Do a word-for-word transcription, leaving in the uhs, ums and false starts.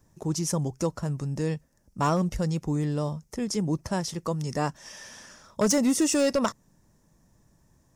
고지서 목격한 분들 마음 편히 보일러 틀지 못하실 겁니다. 어제 뉴스쇼에도 막